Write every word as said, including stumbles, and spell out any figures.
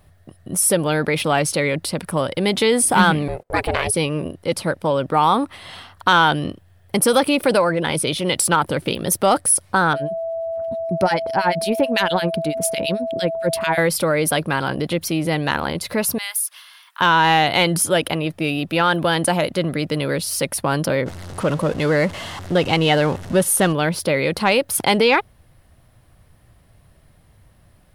similar racialized stereotypical images, um, mm-hmm. recognizing it's hurtful and wrong. Um, and so lucky for the organization, it's not their famous books. Um, but uh, do you think Madeline could do the same? Like retire stories like Madeline the Gypsies and Madeline's Christmas, uh, and like any of the Beyond ones. I didn't read the newer six ones or quote unquote newer, like any other with similar stereotypes. And they are